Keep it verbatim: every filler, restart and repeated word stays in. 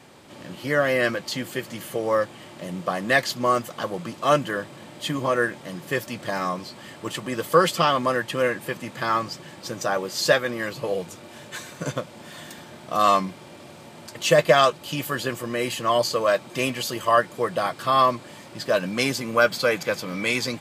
And here I am at two fifty-four, and by next month I will be under two hundred fifty pounds, which will be the first time I'm under two hundred fifty pounds since I was seven years old. um, check out Kiefer's information also at dangerously hardcore dot com. He's got an amazing website. He's got some amazing